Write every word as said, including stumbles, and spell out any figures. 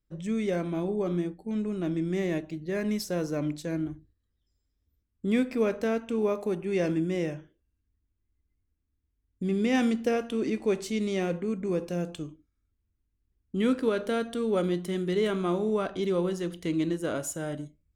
juu ya maua mekundu na mimea ya kijani saa za mchana. Nyuki watatu wako juu ya mimea. Mimea mitatu iko chini ya dudu watatu. Nyuki watatu wametembelea maua ili waweze kutengeneza asali.